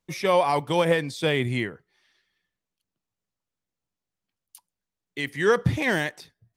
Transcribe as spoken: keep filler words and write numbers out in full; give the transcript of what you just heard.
show, I'll go ahead and say it here. If you're a parent